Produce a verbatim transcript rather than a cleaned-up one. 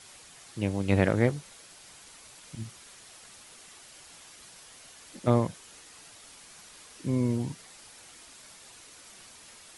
nhiều nhiều thể loại game. Ờ, ừm,